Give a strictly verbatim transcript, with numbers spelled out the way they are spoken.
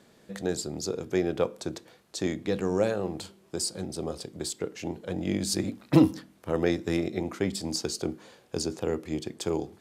Mechanisms that have been adopted to get around this enzymatic destruction and use the, pardon me, the incretin system as a therapeutic tool.